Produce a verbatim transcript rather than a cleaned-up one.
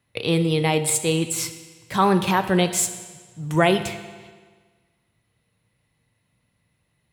in the United States. Colin Kaepernick's right